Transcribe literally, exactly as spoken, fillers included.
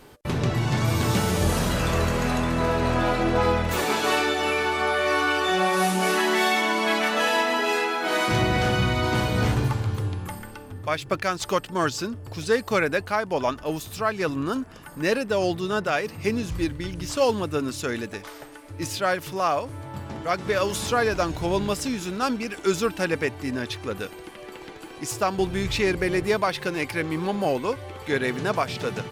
Başbakan Scott Morrison, Kuzey Kore'de kaybolan Avustralyalının nerede olduğuna dair henüz bir bilgisi olmadığını söyledi. Israel Folau, Rugby Avustralya'dan kovulması yüzünden bir özür talep ettiğini açıkladı. İstanbul Büyükşehir Belediye Başkanı Ekrem İmamoğlu görevine başladı.